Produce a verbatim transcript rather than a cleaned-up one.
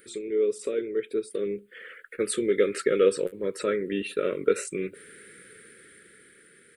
und mir was zeigen möchtest, dann kannst du mir ganz gerne das auch mal zeigen, wie ich da am besten